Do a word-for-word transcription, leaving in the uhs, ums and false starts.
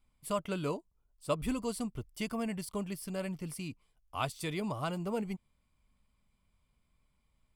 రిసార్ట్లలో సభ్యుల కోసం ప్రత్యేకమైన డిస్కౌంట్లు ఇస్తున్నారని తెలిసి ఆశ్చర్యం, ఆనందం అనిపించింది.